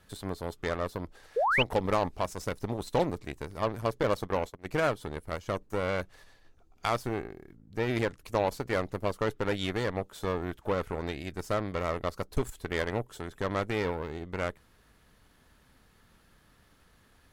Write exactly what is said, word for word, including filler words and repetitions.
som en sån spelare som, som kommer att anpassas efter motståndet lite. Han, han spelar så bra som det krävs ungefär. Så att eh, alltså, det är ju helt knasigt egentligen, för han ska ju spela J V M också, utgår jag från, i, i december här. Ganska tuff turnering också. Vi ska ha med det och i beräkning.